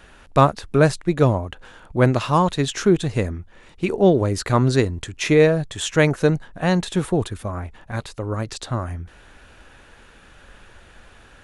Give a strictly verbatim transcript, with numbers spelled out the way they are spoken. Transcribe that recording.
But, blessed be God, when the heart is true to him, he always comes in to cheer, to strengthen, and to fortify at the right time.